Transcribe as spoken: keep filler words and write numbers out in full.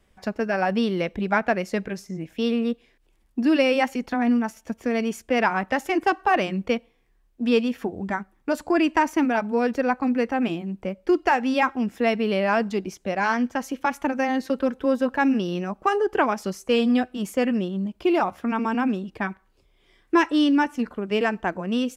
Cacciata dalla villa e privata dei suoi preziosi figli, Zuleia si trova in una situazione disperata, senza apparente vie di fuga. L'oscurità sembra avvolgerla completamente. Tuttavia, un flebile raggio di speranza si fa strada nel suo tortuoso cammino, quando trova sostegno in Sermin, che le offre una mano amica. Ma Yilmaz, il crudele antagonista,